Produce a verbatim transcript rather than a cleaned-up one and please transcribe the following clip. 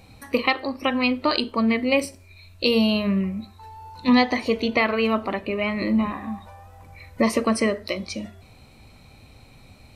dejar un fragmento y ponerles eh, una tarjetita arriba para que vean la, la secuencia de obtención.